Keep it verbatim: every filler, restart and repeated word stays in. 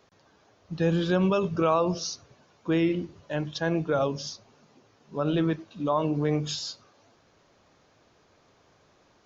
They resemble grouse, quail and sand grouse, only with long wings.